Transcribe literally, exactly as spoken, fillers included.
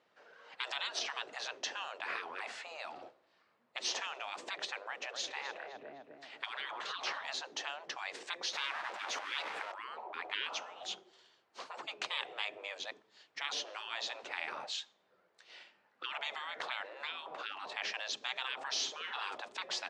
And an instrument isn't tuned to how I feel. It's tuned to a fixed and rigid standard. And when our culture isn't tuned to a fixed standard of what's right and wrong by God's rules, we can't make music, just noise and chaos. I want to be very clear, no politician is big enough or smart enough to fix this.